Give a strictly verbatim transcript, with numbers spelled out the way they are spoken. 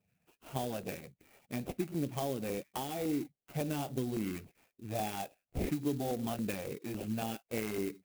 holiday. And speaking of holiday, I cannot believe that Super Bowl Monday is not a